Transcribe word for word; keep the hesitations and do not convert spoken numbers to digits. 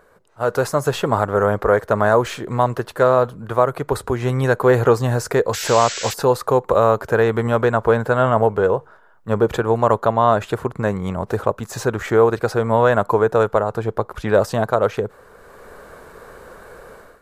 Ale to je snad se všema hardwarovými projektama. Já už mám teďka dva roky po zpoždění takový hrozně hezký oscilát, osciloskop, který by měl být napojený ten na mobil. Měl by před dvouma rokama a ještě furt není. No. Ty chlapíci se dušujou, teďka se vymlouvají na covid a vypadá to, že pak přijde asi nějaká další